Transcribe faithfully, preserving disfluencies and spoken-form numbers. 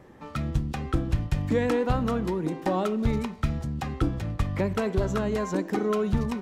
Передо мной море пальмы, когда глаза я закрою,